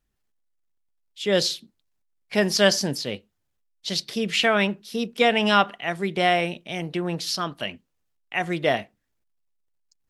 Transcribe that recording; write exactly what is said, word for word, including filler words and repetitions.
just consistency. Just keep showing, keep getting up every day and doing something every day.